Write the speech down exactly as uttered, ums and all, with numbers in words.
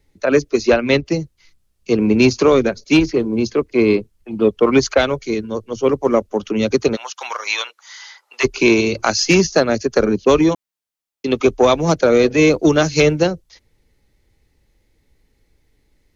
tal especialmente el ministro de las T I C, el ministro que, el doctor Lescano, que no, no solo por la oportunidad que tenemos como región de que asistan a este territorio, sino que podamos a través de una agenda